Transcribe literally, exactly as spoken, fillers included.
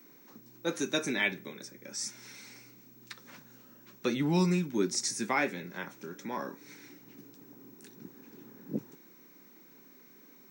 That's a, that's an added bonus, I guess. But you will need woods to survive in after tomorrow.